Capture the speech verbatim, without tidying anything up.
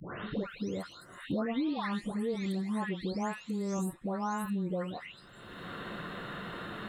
كثير، ونهينا عن تغيير المنهاج الدراسي ومستواه من دولة.